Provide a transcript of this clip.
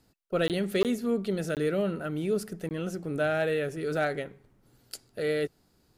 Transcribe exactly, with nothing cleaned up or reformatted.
por ahí en Facebook y me salieron amigos que tenían la secundaria y así, o sea, que eh,